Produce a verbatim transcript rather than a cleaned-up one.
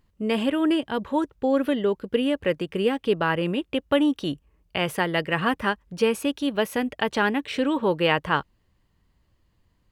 नेहरू ने अभूतपूर्व लोकप्रिय प्रतिक्रिया के बारे में टिप्पणी की, ऐसा लग रहा था जैसे कि वसंत अचानक शुरू हो गया था।